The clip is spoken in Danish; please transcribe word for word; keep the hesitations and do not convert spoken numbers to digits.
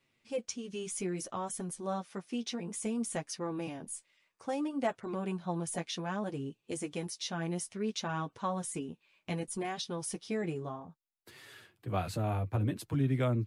Hit T V series Awesome's love for featuring same-sex romance, claiming that promoting homosexuality is against China's three-child policy and its national security law. Det var altså parlamentspolitikeren